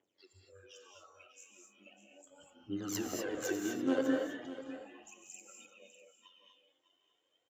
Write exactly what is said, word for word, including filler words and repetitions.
Называется не надо.